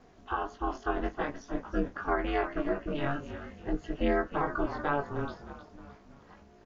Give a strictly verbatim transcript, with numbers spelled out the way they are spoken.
Possible side effects include cardiac arrhythmias and severe bronchospasms.